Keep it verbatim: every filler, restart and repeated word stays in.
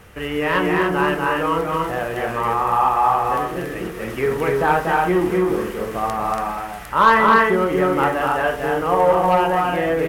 The end I'm gonna tell you more. When you were out, you, you were so far. I'm sure your mother doesn't know what I give